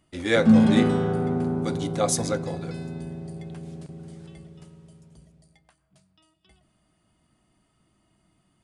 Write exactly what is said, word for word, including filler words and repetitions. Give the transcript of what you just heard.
Arrivez à accorder votre guitare sans accordeur.